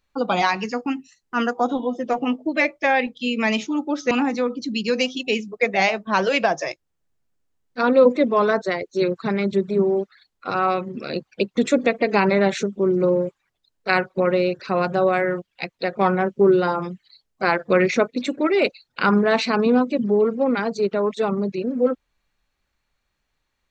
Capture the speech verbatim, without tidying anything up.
হতে পারে। আগে যখন আমরা কথা বলছি তখন খুব একটা আর কি মানে শুরু করছে, মনে হয় যে ওর কিছু ভিডিও দেখি ফেসবুকে দেয়, ভালোই বাজায়। তাহলে ওকে বলা যায় যে ওখানে যদি ও আহ একটু ছোট্ট একটা গানের আসর করলো, তারপরে খাওয়া দাওয়ার একটা কর্নার করলাম, তারপরে সবকিছু করে আমরা শামিমাকে বলবো না যে এটা ওর জন্মদিন, বলবো